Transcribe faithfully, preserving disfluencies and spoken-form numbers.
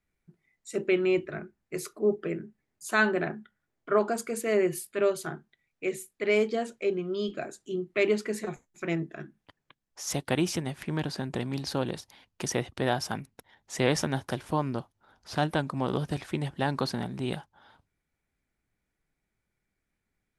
Se penetran, escupen, sangran, rocas que se destrozan, estrellas enemigas, imperios que se afrentan. Se acarician efímeros entre mil soles que se despedazan, se besan hasta el fondo, saltan como dos delfines blancos en el día.